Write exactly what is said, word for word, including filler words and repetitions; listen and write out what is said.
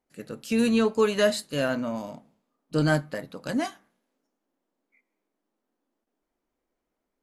けど、急に怒り出して、あの、怒鳴ったりとかね。